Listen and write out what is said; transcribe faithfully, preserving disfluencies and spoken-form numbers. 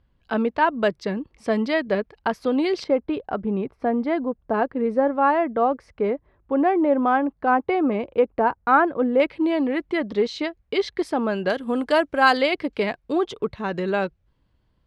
अमिताभ बच्चन, संजय दत्त आ सुनील शेट्टी अभिनीत Sanjay गुप्ताक 'reservoir dogs' के पुनर्निर्माण 'कांटे' मे एकटा आन उल्लेखनीय नृत्य दृश्य 'इश्क समुंदर' हुनकर प्रालेखकेँ ऊँच उठा देलक।